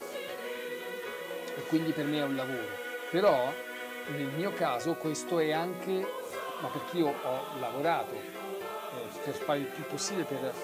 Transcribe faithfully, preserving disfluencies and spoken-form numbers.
e quindi per me è un lavoro. Però nel mio caso questo è anche, ma perché io ho lavorato eh, per fare il più possibile per